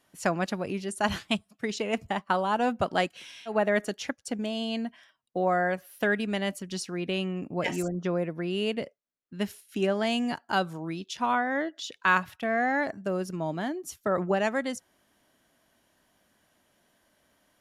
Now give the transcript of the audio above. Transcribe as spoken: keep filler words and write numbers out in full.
so much of what you just said, I appreciated the hell out of, but like whether it's a trip to Maine or thirty minutes of just reading what yes. you enjoy to read, the feeling of recharge after those moments for whatever it is